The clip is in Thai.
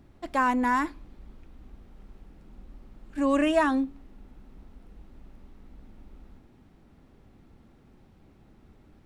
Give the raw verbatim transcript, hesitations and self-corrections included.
อาการนะรู้หรือยัง